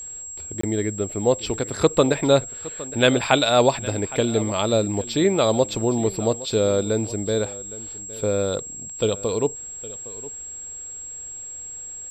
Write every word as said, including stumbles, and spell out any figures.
جميله جدا في الماتش. وكانت الخطه ان احنا نعمل حلقه واحده هنتكلم على الماتشين، على ماتش بورنموث وماتش لينز امبارح في دوري ابطال اوروبا.